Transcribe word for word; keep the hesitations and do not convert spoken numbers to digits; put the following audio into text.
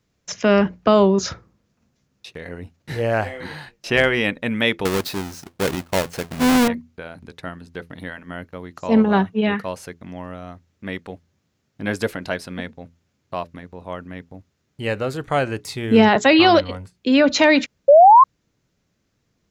for bold. Cherry. Yeah. Cherry and, and maple, which is what you call it sycamore. Mm. I think the, the term is different here in America. We call Similar, uh, yeah. we call sycamore uh, maple. And there's different types of maple. Soft maple, hard maple. Yeah, those are probably the two yeah, so your ones. Your cherry